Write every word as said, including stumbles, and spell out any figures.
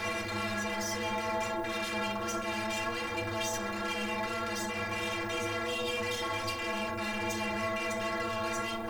Tizennégy született, második osztályos volt, mikor szombathelyre költöztek. Tizennégy évesen egy fehérpár üzletben kezdett dolgozni.